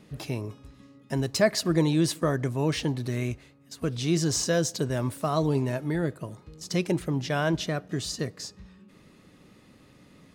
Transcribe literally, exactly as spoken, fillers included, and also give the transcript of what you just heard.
King. And the text we're going to use for our devotion today is what Jesus says to them following that miracle. It's taken from John chapter six.